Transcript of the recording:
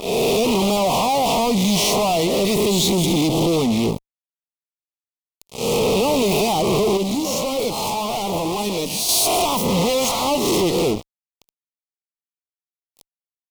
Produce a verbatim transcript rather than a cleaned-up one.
No matter how hard you try, everything seems to be pulling you. Not only that, but when you drive a car out of alignment, stuff wears out quicker.